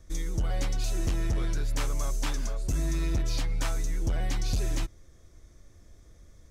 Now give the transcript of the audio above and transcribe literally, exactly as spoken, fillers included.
You ain't shit, but that's none of my business. Bitch, you know you ain't shit.